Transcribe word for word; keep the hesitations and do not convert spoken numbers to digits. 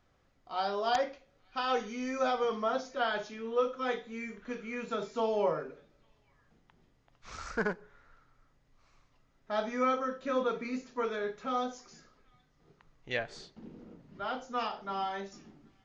I like how you have a mustache. You look like you could use a sword. Have you ever killed a beast for their tusks? Yes. That's not nice.